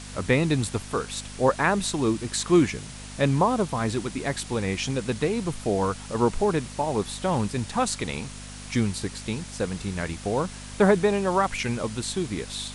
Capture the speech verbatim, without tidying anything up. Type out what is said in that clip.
abandons the first, or absolute exclusion, and modifies it with the explanation that the day before a reported fall of stones in Tuscany, June sixteenth, seventeen ninety-four, there had been an eruption of Vesuvius.